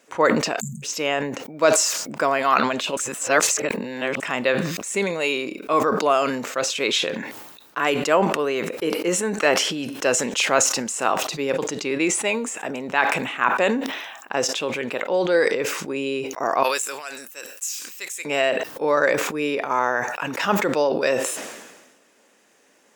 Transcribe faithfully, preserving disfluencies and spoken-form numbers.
important to understand what's going on when children surf and there's kind of seemingly overblown frustration. I don't believe it isn't that he doesn't trust himself to be able to do these things. I mean, that can happen as children get older if we are always the ones that's fixing it, or if we are uncomfortable with